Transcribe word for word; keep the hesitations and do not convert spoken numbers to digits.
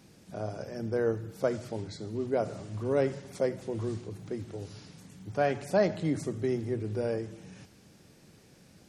uh, and their faithfulness. And we've got a great, faithful group of people. Thank, thank you for being here today.